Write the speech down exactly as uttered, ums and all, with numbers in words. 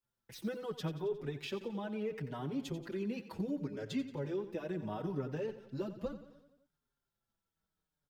બેટ્સમેનનો છગ્ગો પ્રેક્ષકોમાંની એક નાની છોકરીની ખૂબ નજીક પડ્યો ત્યારે મારું હૃદય લગભગ